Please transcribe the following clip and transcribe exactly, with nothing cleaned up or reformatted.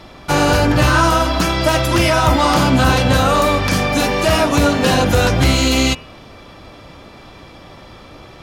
Now that we are one, I know that there will never be